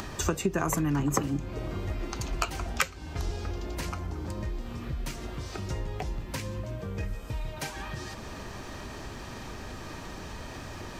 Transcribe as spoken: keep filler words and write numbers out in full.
for two thousand nineteen.